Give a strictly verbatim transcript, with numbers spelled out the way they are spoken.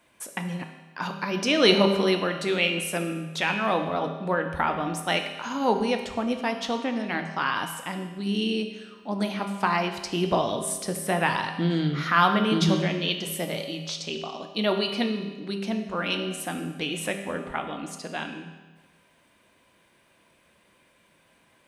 I mean, ho- ideally, hopefully, we're doing some general world word problems like, oh, we have twenty-five children in our class and we only have five tables to sit at. Mm. How many mm-hmm. children need to sit at each table? You know, we can we can bring some basic word problems to them